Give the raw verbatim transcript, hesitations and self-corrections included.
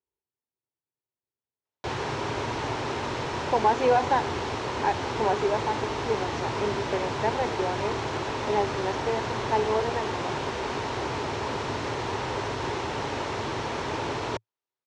como así bastante, como así bastante clima, o sea, en diferentes regiones, en algunas puede hacer calor, en algunas